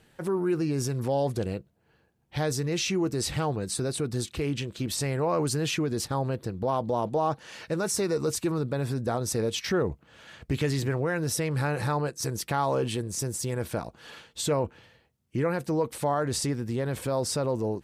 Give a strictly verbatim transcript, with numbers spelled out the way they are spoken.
Whoever really is involved in it has an issue with his helmet. So that's what this agent keeps saying. Oh, it was an issue with his helmet and blah, blah, blah. And let's say that, let's give him the benefit of the doubt and say that's true because he's been wearing the same helmet since college and since the N F L. So you don't have to look far to see that the N F L settled